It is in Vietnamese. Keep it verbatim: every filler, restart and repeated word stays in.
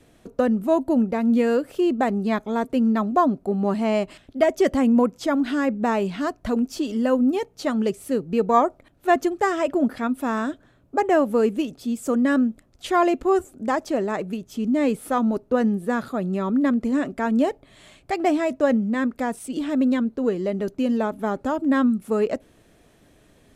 Tuần vô cùng đáng nhớ khi bản nhạc Latin nóng bỏng của mùa hè đã trở thành một trong hai bài hát thống trị lâu nhất trong lịch sử Billboard. Và chúng ta hãy cùng khám phá. Bắt đầu với vị trí số năm, Charlie Puth đã trở lại vị trí này sau một tuần ra khỏi nhóm năm thứ hạng cao nhất. Cách đây hai tuần, nam ca sĩ hai mươi lăm tuổi lần đầu tiên lọt vào top năm với